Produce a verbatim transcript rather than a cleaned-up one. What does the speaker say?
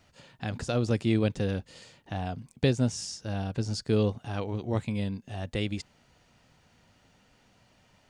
because um, I was like you, went to um, business uh, business school, uh, working in uh, Davies.